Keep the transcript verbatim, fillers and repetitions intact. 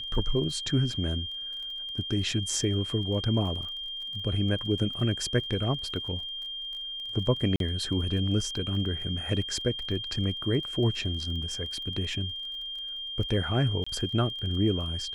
proposed to his men that they should sail for Guatemala, but he met with an unexpected obstacle. The buccaneers who had enlisted under him had expected to make great fortunes in this expedition, but their high hopes had not been realized.